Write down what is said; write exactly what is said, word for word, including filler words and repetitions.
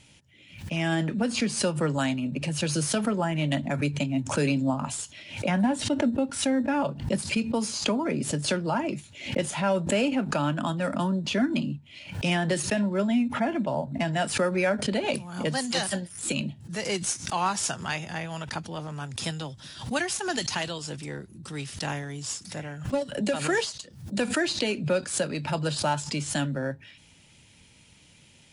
And what's your silver lining? Because there's a silver lining in everything, including loss. And that's what the books are about. It's people's stories. It's their life. It's how they have gone on their own journey. And it's been really incredible. And that's where we are today. Wow. It's, Linda, it's amazing. It's awesome. I, I own a couple of them on Kindle. What are some of the titles of your grief diaries that are Well, the published? first the first eight books that we published last December